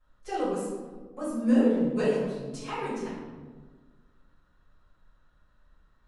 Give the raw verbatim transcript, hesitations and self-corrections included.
till it was, was murdered, Willard in Tarrytown.